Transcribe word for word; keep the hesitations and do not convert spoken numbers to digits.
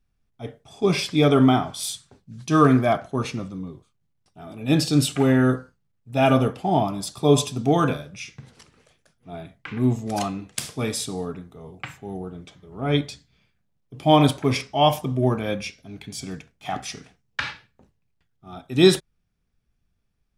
I push the other mouse during that portion of the move. Now, in an instance where that other pawn is close to the board edge, I move one, play sword, and go forward and to the right. The pawn is pushed off the board edge and considered captured. Uh, it is